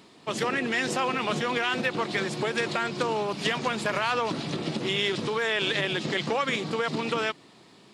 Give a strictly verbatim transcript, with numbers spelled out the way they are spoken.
Emoción inmensa, una emoción grande porque después de tanto tiempo encerrado y tuve el, el, el COVID, estuve a punto de